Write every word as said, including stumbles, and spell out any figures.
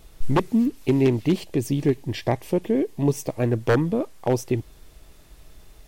Mitten in dem dicht besiedelten Stadtviertel musste eine Bombe aus dem